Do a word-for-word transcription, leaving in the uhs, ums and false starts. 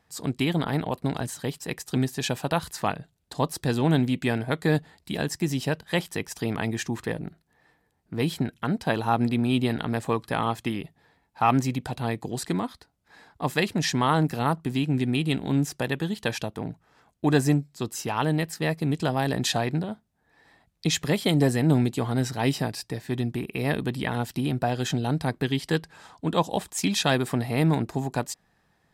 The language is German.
und deren Einordnung als rechtsextremistischer Verdachtsfall, trotz Personen wie Björn Höcke, die als gesichert rechtsextrem eingestuft werden. Welchen Anteil haben die Medien am Erfolg der AfD? Haben sie die Partei groß gemacht? Auf welchem schmalen Grat bewegen wir Medien uns bei der Berichterstattung? Oder sind soziale Netzwerke mittlerweile entscheidender? Ich spreche in der Sendung mit Johannes Reichert, der für den B R über die AfD im Bayerischen Landtag berichtet und auch oft Zielscheibe von Häme und Provokation